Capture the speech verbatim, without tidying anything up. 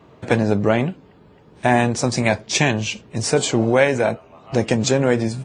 in the brain, and something had changed in such a way that they can generate these